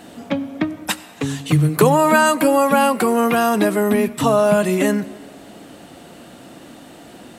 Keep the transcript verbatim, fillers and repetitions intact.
You've been going around, going around, going around every party and